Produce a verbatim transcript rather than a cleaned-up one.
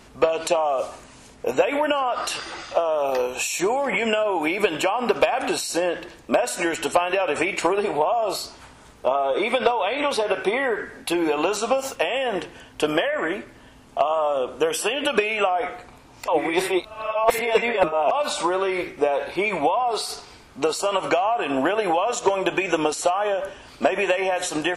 But uh, they were not uh, sure. You know, even John the Baptist sent messengers to find out if he truly was. Uh, even though angels had appeared to Elizabeth and to Mary, uh, there seemed to be like, oh, if he, if he was really that he was the Son of God and really was going to be the Messiah, maybe they had some different